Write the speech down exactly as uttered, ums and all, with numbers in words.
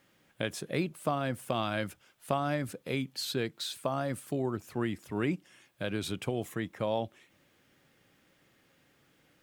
That's eight five five, five eight six, five four three three. That is a toll-free call.